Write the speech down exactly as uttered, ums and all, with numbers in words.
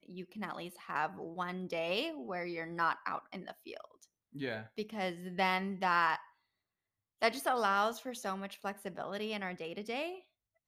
you can at least have one day where you're not out in the field. Yeah. Because then that that just allows for so much flexibility in our day-to-day.